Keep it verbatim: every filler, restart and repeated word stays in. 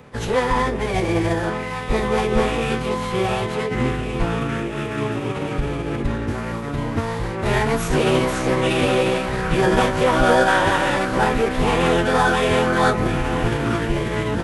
And they made you change your name. And it seems to me you lived your life like a candle in the wind.